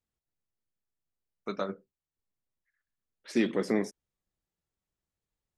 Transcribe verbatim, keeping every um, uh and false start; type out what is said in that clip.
Total. Sí, pues un